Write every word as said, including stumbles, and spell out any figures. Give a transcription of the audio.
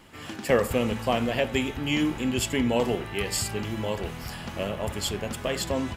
Terra Firma claim they have the new industry model. Yes, the new model. Uh, obviously, that's based on